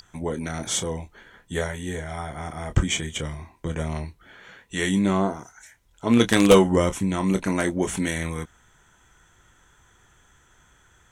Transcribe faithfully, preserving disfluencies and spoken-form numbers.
and whatnot. So yeah, yeah, I, I, I appreciate y'all. But um, yeah, you know, I, I'm looking a little rough. You know, I'm looking like Wolfman with